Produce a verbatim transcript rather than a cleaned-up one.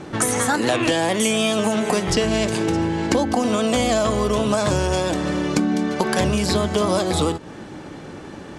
Labda hali yangu mkwete, ukunonea huruma, ukanizodoa zote.